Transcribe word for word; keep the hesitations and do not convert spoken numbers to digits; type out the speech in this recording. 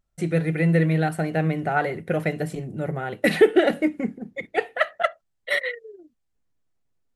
Sì, per riprendermi la sanità mentale, però fantasy normali.